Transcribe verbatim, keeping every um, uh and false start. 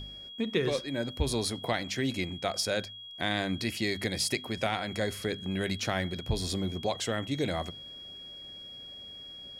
It did. But, you know, the puzzles were quite intriguing, that said. And if you're going to stick with that and go for it and really try and with the puzzles and move the blocks around, you're going to have a